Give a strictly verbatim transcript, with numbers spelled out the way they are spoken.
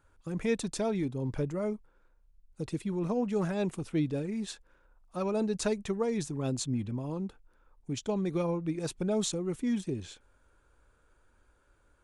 I am here to tell you, Don Pedro, that if you will hold your hand for three days, I will undertake to raise the ransom you demand, which Don Miguel de Espinosa refuses.